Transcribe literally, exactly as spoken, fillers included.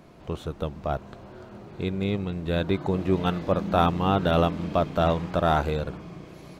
setempat. Ini menjadi kunjungan pertama dalam empat tahun terakhir.